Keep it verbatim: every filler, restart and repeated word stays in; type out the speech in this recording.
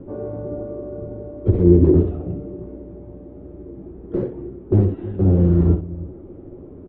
Okay,